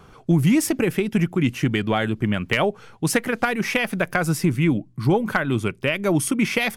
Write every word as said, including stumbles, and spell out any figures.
O vice-prefeito de Curitiba, Eduardo Pimentel, o secretário-chefe da Casa Civil, João Carlos Ortega, o subchefe